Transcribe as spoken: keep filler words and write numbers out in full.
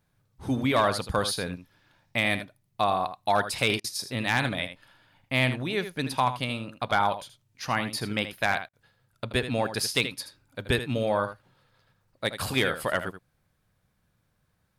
who we are as a person and uh, our tastes in anime. And we have been talking about trying to make that a bit more distinct, a bit more like clear for everyone.